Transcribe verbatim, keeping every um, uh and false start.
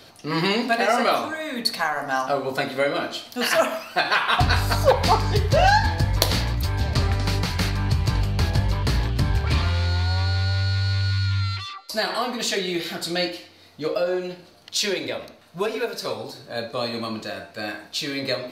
Mm-hmm. But caramel. It's a crude caramel. Oh, well, thank you very much. Oh, sorry. Now, I'm going to show you how to make your own chewing gum. Were you ever told uh, by your mum and dad that chewing gum